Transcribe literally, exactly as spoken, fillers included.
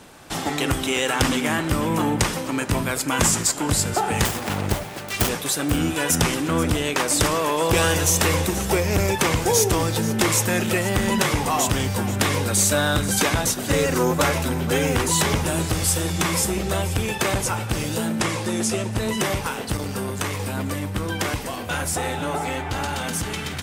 Aunque no quiera me ganó. No me pongas más excusas, ven. De tus amigas que no llegas hoy. Ganaste tu juego, estoy en tus terrenos. Me compré las ansias de robarte un beso. Las luces dicen mágicas, el ambiente siempre es negra. Solo déjame probar, pase lo que pase.